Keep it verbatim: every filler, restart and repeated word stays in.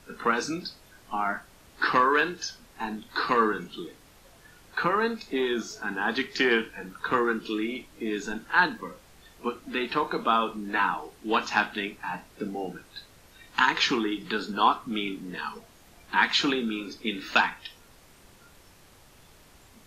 the present, are current and currently. Current is an adjective and currently is an adverb, but they talk about now, what's happening at the moment. Actually does not mean now. Actually means in fact.